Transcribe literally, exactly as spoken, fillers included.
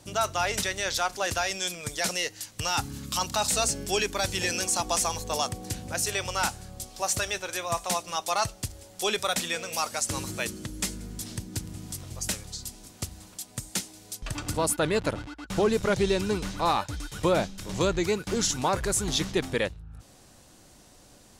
Дайын және жартылай дайын өнімнің, яғни мына қантқа ұқсас полипропиленнің сапасы анықталады. Мәселе мына пластометр деп аталатын аппарат полипропиленнің маркасын анықтайды. Пластометр полипропиленнің А, Б, В деген үш маркасын жіктеп береді.